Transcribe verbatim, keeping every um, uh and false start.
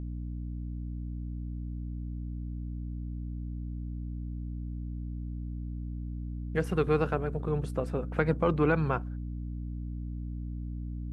يا اسطى الدكتور ده خلي بالك ممكن يكون مستقصدك. فاكر برضو لما